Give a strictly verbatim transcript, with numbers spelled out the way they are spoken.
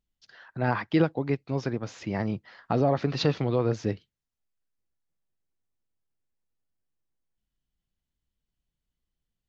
انا هحكي لك وجهة نظري، بس يعني عايز اعرف انت شايف الموضوع ده ازاي.